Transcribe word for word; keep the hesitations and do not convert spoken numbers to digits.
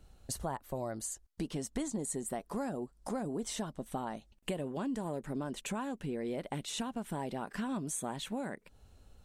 platforms. Because businesses that grow, grow with Shopify. Get a one dollar per month trial period at shopify.com slash work.